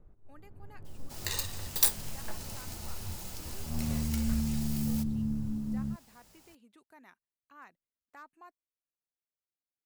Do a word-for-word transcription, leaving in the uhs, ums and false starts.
ᱚᱸᱰᱮ ᱠᱷᱚᱱᱟᱜ ᱥᱩᱨ ᱡᱟᱦᱟᱸ ᱥᱟᱸᱠᱣᱟ ᱡᱟᱦᱟᱸ ᱫᱷᱟᱹᱨᱛᱤ ᱛᱮ ᱦᱤᱡᱩᱜ ᱠᱟᱱᱟ ᱟᱨ ᱛᱟᱯᱢᱟত্রা